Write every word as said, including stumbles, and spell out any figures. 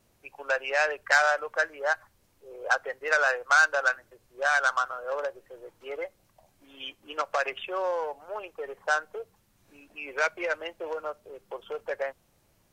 particularidad de cada localidad, eh, atender a la demanda, a la necesidad, a la mano de obra que se requiere, y, y nos pareció muy interesante, y, y rápidamente, bueno, eh, por suerte acá en